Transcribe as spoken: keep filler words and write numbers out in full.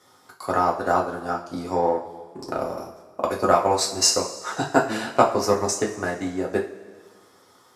akorát dát do nějakého, aby to dávalo smysl, ta pozornost těch médií, aby